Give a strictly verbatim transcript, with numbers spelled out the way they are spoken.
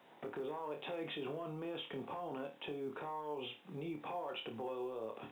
because all it takes is one missed component to cause new parts to blow up.